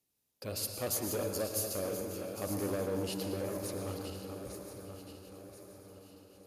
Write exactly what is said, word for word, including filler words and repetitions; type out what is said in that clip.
Das passende Ersatzteil haben wir leider nicht mehr auf Lager.